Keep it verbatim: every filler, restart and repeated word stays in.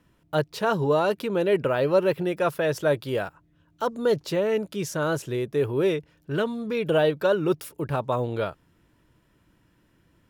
अच्छा हुआ कि मैंने ड्राइवर रखने का फैसला किया। अब मैं चैन की सांस लेते हुए लंबी ड्राइव का लुत्फ़ उठा पाऊँगा।